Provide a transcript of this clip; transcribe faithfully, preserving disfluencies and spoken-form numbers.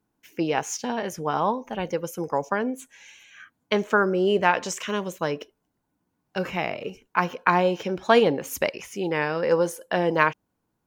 fiesta as well that I did with some girlfriends. And for me, that just kind of was like, okay, I I can play in this space. You know, it was a national